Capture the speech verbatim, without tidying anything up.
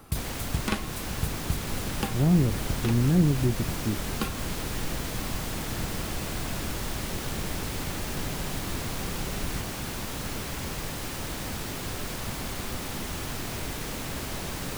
Жанр криминальный детектив.